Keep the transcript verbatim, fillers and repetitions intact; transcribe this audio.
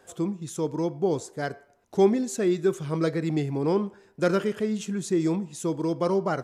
هفتم حساب را باز کرد. کامیل سعیدов حمله‌گری مهمانان در دقیقه چهل و سه حساب را برابر